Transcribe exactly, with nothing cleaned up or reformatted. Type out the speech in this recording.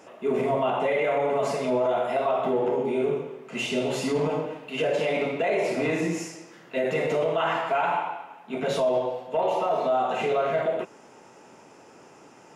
Eu vi uma matéria onde uma senhora relatou ao blogueiro Cristiano Silva que já tinha ido dez vezes é, tentando marcar e o pessoal volta para as datas, chega lá já comprou.